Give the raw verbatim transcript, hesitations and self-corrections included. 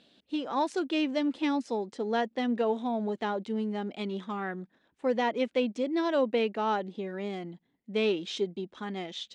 He also gave them counsel to let them go home without doing them any harm, for that if they did not obey God herein, they should be punished.